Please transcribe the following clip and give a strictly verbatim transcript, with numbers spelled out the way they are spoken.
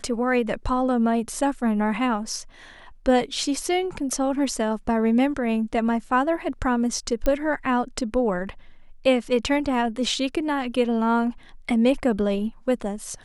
to worry that Paula might suffer in our house, but she soon consoled herself by remembering that my father had promised to put her out to board if it turned out that she could not get along amicably with us.